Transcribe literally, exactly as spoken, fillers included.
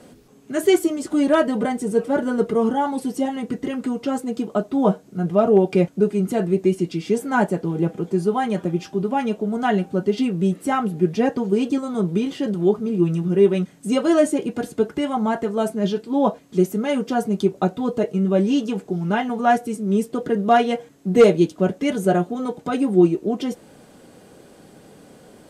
На сесії міської ради обранці затвердили програму соціальної підтримки учасників АТО на два роки. До кінця дві тисячі шістнадцятого для протезування та відшкодування комунальних платежів бійцям з бюджету виділено більше двох мільйонів гривень. З'явилася і перспектива мати власне житло. Для сімей учасників АТО та інвалідів в комунальну власність місто придбає дев'ять квартир за рахунок пайової участі